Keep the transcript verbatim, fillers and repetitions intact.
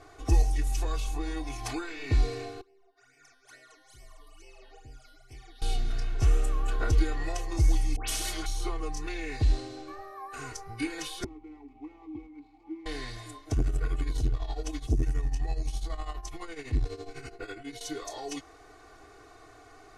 Broke it first where it was red. At that moment when you see the son of man, then shit that well understand that this shit always been a most high plan. That this shit always